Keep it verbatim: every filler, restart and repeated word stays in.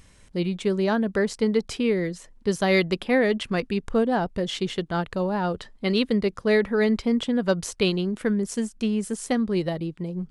Lady Juliana burst into tears, desired the carriage might be put up as she should not go out, and even declared her intention of abstaining from Missus D's assembly that evening.